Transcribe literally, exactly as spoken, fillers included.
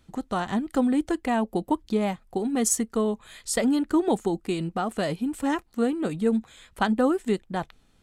của Tòa án Công lý tối cao của quốc gia của Mexico sẽ nghiên cứu một vụ kiện bảo vệ hiến pháp với nội dung phản đối việc đặt